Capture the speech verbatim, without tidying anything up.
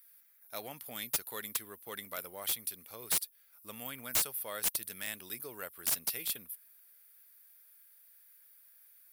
At one point, according to reporting by the Washington Post, Lemoine went so far as to demand legal representation